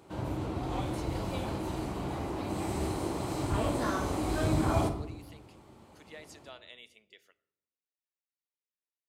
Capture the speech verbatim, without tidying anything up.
What do you think? Could Yates have done anything different?